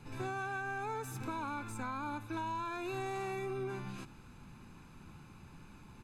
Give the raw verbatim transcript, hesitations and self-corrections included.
The sparks are flying.